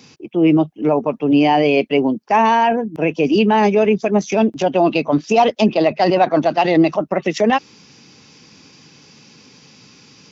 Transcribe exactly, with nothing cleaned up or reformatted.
y tuvimos la oportunidad de preguntar, requerir mayor información. Yo tengo que confiar en que el alcalde va a contratar el mejor profesional.